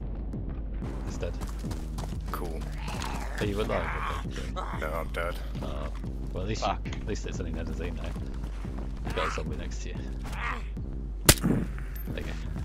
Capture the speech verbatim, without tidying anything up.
He's dead. Cool. Are you alive? No, I'm dead. Oh, well, at least you, at least it's something that is aim now. You've got a zombie next to you. There you go.